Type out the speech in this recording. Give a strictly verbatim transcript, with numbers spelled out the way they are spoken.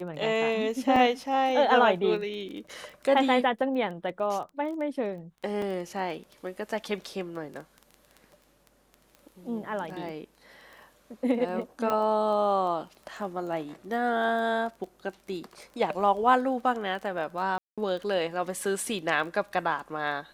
เหมือนเอกันค่ะ อ ใช่ เออ ๆ อร่อยดจังหวัดบุี รี ก็คลดี ้าย ๆ จั๊งเหมี่ยน แต่ก็ไม่ ไม่เชิง เออ ใช่ มันก็จะเค็ม ๆ หน่อยเนาะ อือืม ม อร่อยใชดี ่ แล้วก็ทำอะไรอีกนะ ปกติ อยากลองวาดรูปบ้างนะ แต่แบบว่าไม่เวิร์กเลย เราไปซื้อสีน้ำกับกระดาษมา